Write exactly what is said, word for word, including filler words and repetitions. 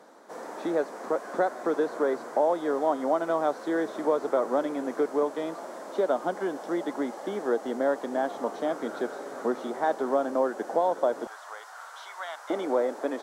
She has pre prepped for this race all year long. You want to know how serious she was about running in the Goodwill Games? She had a one hundred three degree fever at the American National Championships, where she had to run in order to qualify for this race. She ran anyway and finished